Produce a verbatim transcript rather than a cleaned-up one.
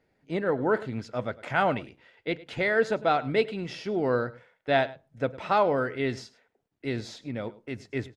inner workings of a county. It cares about making sure that the power is is you know is is